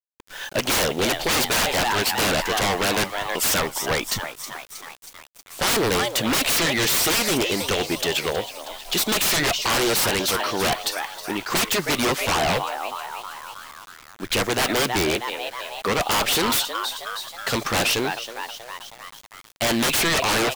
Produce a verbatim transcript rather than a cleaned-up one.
Again, when it plays back after it's done, after it's all rendered, it'll sound great. Finally, to make sure you're saving in Dolby Digital, just make sure your audio settings are correct. When you create your video file, whichever that may be, go to Options, Compression, and make sure your audio